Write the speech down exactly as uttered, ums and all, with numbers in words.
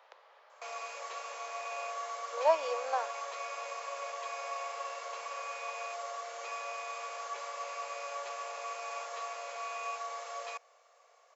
Взаимно.